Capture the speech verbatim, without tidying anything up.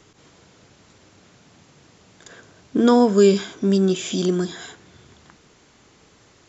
новые мини фильмы